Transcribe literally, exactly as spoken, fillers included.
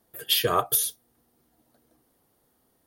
shops.